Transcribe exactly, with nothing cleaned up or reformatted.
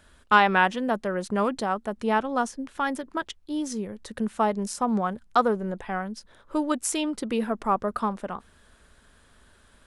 I imagine that there is no doubt that the adolescent finds it much easier to confide in someone other than the parents, who would seem to be her proper confidant.